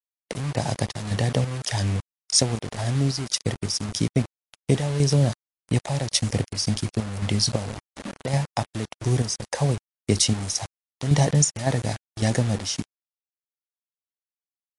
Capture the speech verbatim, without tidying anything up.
inda aka tanada don wanke hannu, saboda da hannu zai ci farfesun kifin. Ya dawo ya zauna ya fara cin farfesun kifin wanda ya zuba wa ɗaya a plate burinsa kawai ya ci nisa, don daɗinsa ya riga ya gama da shi.